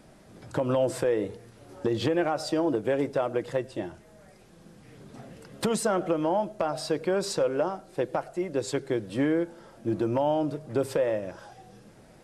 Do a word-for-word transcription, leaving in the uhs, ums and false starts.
comme l'ont fait les générations de véritables chrétiens. Tout simplement parce que cela fait partie de ce que Dieu nous demande de faire.